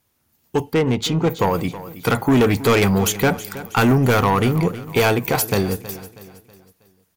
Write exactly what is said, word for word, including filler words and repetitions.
Ottenne cinque podi, tra cui la vittoria a Mosca, a Lungaroring e alle Castellet.